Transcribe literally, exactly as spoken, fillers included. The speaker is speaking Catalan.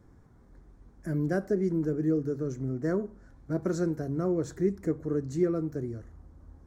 Amb data vint d'abril de dos mil deu va presentar nou escrit que corregia l'anterior.